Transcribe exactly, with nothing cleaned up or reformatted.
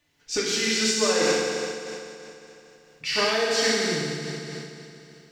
So she's just like trying to